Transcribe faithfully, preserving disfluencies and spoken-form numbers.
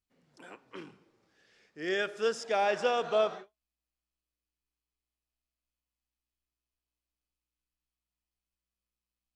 If the skies above you